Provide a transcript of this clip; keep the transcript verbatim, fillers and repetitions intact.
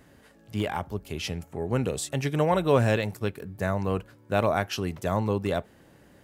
the application for Windows. And you're going to want to go ahead and click download. That'll actually download the app.